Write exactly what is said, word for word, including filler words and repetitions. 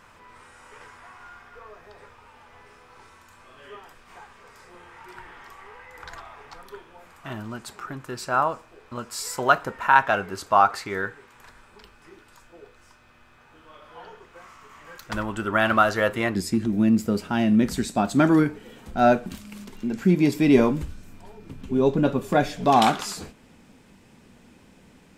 And let's print this out. Let's select a pack out of this box here. And then we'll do the randomizer at the end to see who wins those high-end mixer spots. Remember, we, uh, in the previous video, we opened up a fresh box.